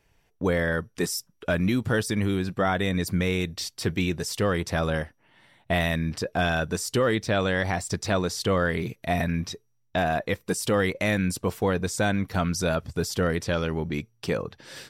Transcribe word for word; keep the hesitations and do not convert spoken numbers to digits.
where this a new person who is brought in is made to be the storyteller, and uh, the storyteller has to tell a story, and uh, if the story ends before the sun comes up, the storyteller will be killed.